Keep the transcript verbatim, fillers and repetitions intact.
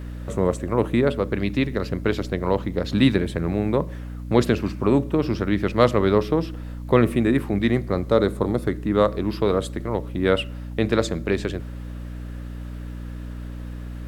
Las nuevas tecnologías va a permitir que las empresas tecnológicas líderes en el mundo muestren sus productos, sus servicios más novedosos, con el fin de difundir e implantar de forma efectiva el uso de las tecnologías entre las empresas.